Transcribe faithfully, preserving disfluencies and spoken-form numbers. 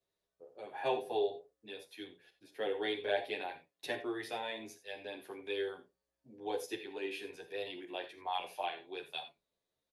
of helpfulness to just try to rein back in on temporary signs, and then from there, what stipulations, if any, we'd like to modify with them.